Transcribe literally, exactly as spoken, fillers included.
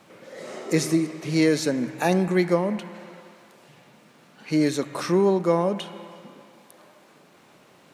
is that he is an angry God, he is a cruel God,